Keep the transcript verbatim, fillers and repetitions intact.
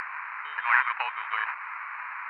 Não lembro qual dos dois.